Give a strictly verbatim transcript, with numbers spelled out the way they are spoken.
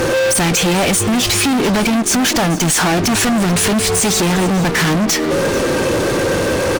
Seither ist nicht viel über den Zustand des heute fünfundfünfzigjährigen bekannt.